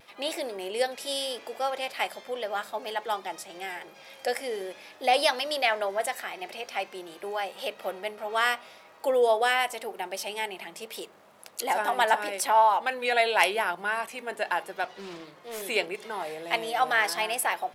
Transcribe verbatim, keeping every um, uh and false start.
นี่คือหนึ่งในเรื่องที่ Google ประเทศไทยเขาพูดเลยว่าเขาไม่รับรองการใช้งานก็คือและยังไม่มีแนวโน้มว่าจะขายในประเทศไทยปีนี้ด้วยเหตุผลเป็นเพราะว่ากลัวว่าจะถูกนำไปใช้งานในทางที่ผิดแล้วต้องมารับผิดชอบมันมีอะไรหลายอย่างมากที่มันจะอาจจะแบบเสี่ยงนิดหน่อยอะไรอันนี้เอามาใช้ในสายของ